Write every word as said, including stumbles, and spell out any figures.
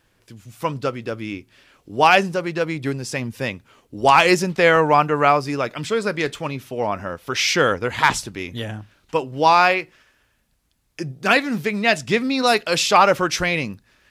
from W W E. Why isn't W W E doing the same thing? Why isn't there a Ronda Rousey? Like, I'm sure there's going to be a twenty-four on her for sure. There has to be. Yeah. But why? Not even vignettes. Give me like a shot of her training.